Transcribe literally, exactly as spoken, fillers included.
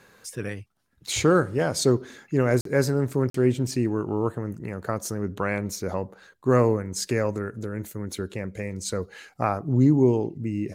today? Sure. Yeah. So, you know, as, as an influencer agency, we're, we're working with, you know, constantly with brands to help grow and scale their, their influencer campaigns. So uh, we will be